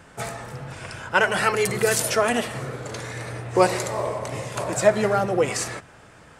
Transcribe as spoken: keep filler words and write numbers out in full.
I don't know how many of you guys have tried it, but it's heavy around the waist.